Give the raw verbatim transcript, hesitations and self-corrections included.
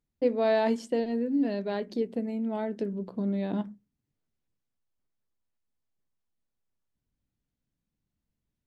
E, bayağı hiç denedin mi? Belki yeteneğin vardır bu konuya.